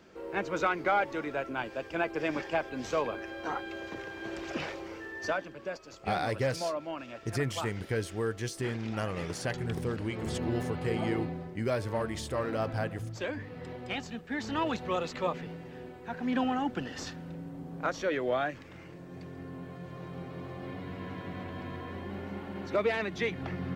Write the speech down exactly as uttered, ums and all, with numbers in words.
Hance was on guard duty that night. That connected him with Captain Zola. Sergeant Podesta's funeral I guess tomorrow morning at it's interesting because we're just in, I don't know, the second or third week of school for K U. You guys have already started up, had your... Sir, Hanson and Pearson always brought us coffee. How come you don't want to open this? I'll show you why. Let's go behind the Jeep.